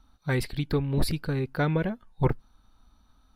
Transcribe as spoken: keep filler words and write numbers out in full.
Ha escrito música de cámara, orquesta,